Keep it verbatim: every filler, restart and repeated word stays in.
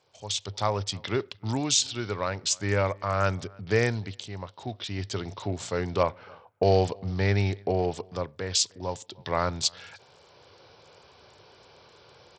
Hospitality Group, rose through the ranks there and then became a co-creator and co-founder of many of their best loved brands.